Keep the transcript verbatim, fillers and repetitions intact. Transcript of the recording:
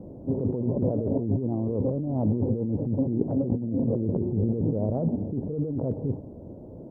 Esta politica de coeziune a europene a adus beneficii atât municipiului cât și județului Arad și credem că acest